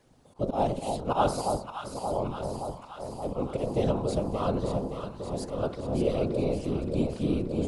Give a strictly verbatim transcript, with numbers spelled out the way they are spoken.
कहते हैं मुसलमान, इसका मतलब ये है कि